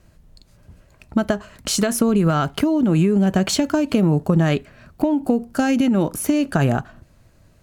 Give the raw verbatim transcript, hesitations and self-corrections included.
また岸田総理は今日の夕方記者会見を行い、今国会での成果や